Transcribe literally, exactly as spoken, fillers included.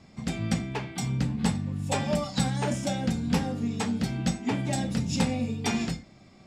For us I love you, you've got to change.